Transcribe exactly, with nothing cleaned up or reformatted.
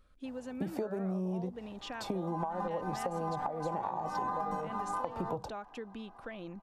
He was a member you feel the need of Albany Chapel to monitor what you're saying and how you're going to act in order for people to... Doctor B. Crane